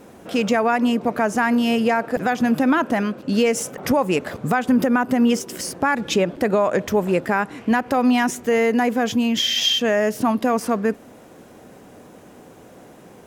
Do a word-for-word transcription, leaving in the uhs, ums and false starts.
Takie działanie i pokazanie, jak ważnym tematem jest człowiek. Ważnym tematem jest wsparcie tego człowieka, natomiast najważniejsze są te osoby,